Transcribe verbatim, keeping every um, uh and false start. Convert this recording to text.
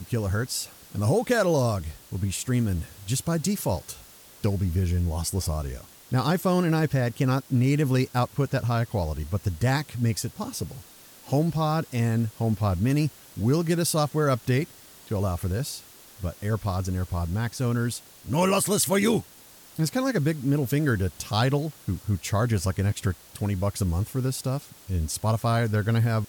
kilohertz, and the whole catalog will be streaming just by default. Dolby Vision lossless audio. Now, iPhone and iPad cannot natively output that high quality, but the D A C makes it possible. HomePod and HomePod Mini will get a software update to allow for this, but AirPods and AirPod Max owners, no lossless for you. And it's kind of like a big middle finger to Tidal, who, who charges like an extra twenty bucks a month for this stuff. And Spotify, they're going to have